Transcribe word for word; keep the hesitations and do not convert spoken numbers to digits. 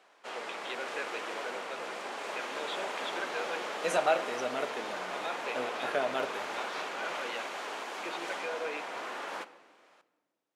porque quiero hacer de que Moreno Plano es hermoso, que se hubiera quedado ahí. Es a Marte, es a Marte. La... A Marte. Ajá, a Marte. Ah, ya. Es que se hubiera quedado ahí.